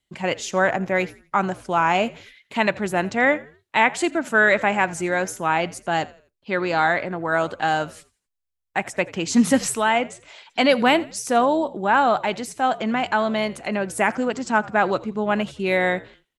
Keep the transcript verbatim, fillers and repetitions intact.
cut it short. I'm very on the fly kind of presenter. I actually prefer if I have zero slides, but here we are in a world of expectations of slides. And it went so well. I just felt in my element. I know exactly what to talk about, what people want to hear.